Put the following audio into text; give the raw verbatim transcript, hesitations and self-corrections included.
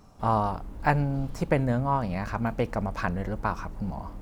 อ่าอันที่เป็นเนื้องอกอย่างเงี้ยครับมันเป็นกรรมพันธุ์ด้วยหรือเปล่าครับคุณหมอ